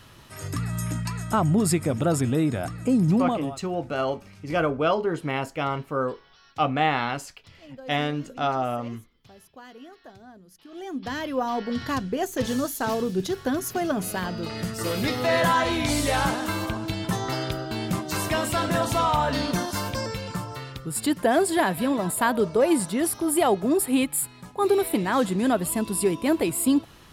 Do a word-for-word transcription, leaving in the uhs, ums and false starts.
A música brasileira em uma fucking tool belt. He's got a welder's mask on for a mask. And um faz quarenta anos que o lendário álbum Cabeça Dinossauro do Titãs foi lançado. Sonífera ilha, descansa meus olhos. Os Titãs já haviam lançado dois discos e alguns hits, quando no final de mil novecentos e oitenta e cinco